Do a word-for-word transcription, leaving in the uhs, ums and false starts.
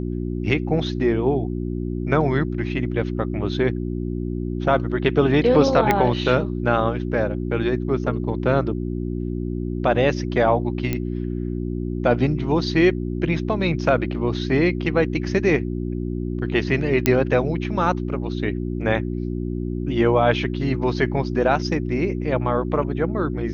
reconsiderou não ir pro Chile pra ficar com você? Sabe? Porque pelo jeito que você Eu tá me acho. contando. Não, espera. Pelo jeito que você tá me contando, parece que é algo que tá vindo de você, principalmente, sabe? Que você que vai ter que ceder. Porque você- ele deu até um ultimato pra você, né? E eu acho que você considerar ceder é a maior prova de amor, mas